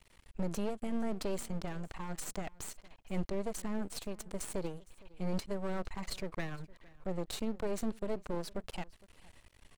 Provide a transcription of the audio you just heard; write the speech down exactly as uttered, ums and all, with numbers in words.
Medea then led Jason down the palace steps, and through the silent streets of the city, and into the royal pasture ground, where the two brazen-footed bulls were kept.